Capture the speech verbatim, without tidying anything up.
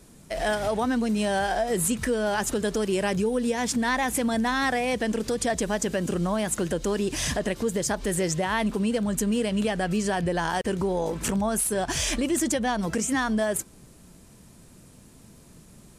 Oameni buni, zic ascultătorii, radioul Iași n-are asemănare pentru tot ceea ce face pentru noi, ascultătorii trecuți de șaptezeci de ani. Cu mii de mulțumiri, Emilia Davija de la Târgu Frumos, Liviu Suceveanu, Cristina